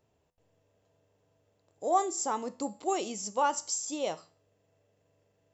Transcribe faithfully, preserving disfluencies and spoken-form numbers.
он самый тупой из вас всех